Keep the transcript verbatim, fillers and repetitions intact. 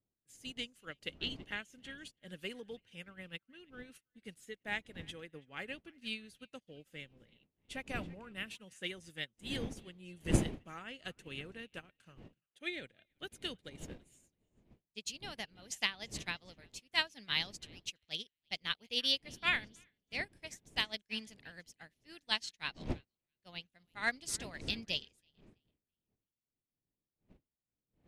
Seating for up to eight passengers, an available panoramic moonroof, you can sit back and enjoy the wide-open views with the whole family. Check out more national sales event deals when you visit buy a toyota dot com. Toyota, let's go places. Did you know that most salads travel over two thousand miles to reach your plate, but not with eighty acres Farms? Their crisp salad greens and herbs are food less travel, going from farm to store in days.